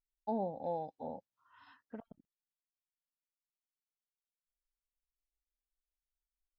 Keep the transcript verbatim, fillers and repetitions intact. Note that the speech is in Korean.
어, 어, 어. 그럼,